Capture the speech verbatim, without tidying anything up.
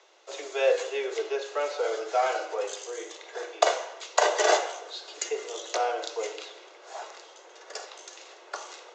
Too bad to do, but this front side with the diamond plates is pretty tricky. Just keep hitting those diamond plates.